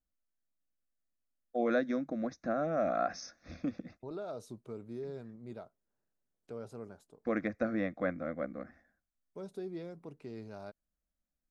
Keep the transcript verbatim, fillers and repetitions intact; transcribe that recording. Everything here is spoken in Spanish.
Hola John, ¿cómo estás? Hola, súper bien. Mira, te voy a ser honesto. ¿Por qué estás bien? Cuéntame, cuéntame. Pues estoy bien porque